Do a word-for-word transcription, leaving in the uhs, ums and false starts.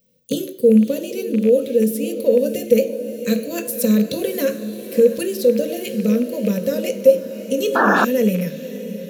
ᱤᱧ ᱠᱳᱢᱯᱟᱱᱤ ᱨᱮᱱ ᱵᱳᱨᱰ ᱨᱟᱹᱥᱤᱭᱟᱹ ᱠᱚ ᱦᱚᱛᱮᱛᱮ ᱟᱠᱚᱣᱟᱜ ᱥᱟᱨᱛᱷᱚ ᱨᱮᱱᱟᱜ ᱠᱷᱟᱹᱯᱟᱹᱨᱤ ᱥᱚᱫᱚᱨ ᱞᱟᱹᱜᱤᱫ ᱵᱟᱝᱠᱚ ᱵᱟᱛᱟᱣ ᱞᱮᱫᱛᱮ ᱤᱧᱤᱧ ᱦᱟᱦᱟᱲᱟ ᱞᱮᱱᱟ ᱾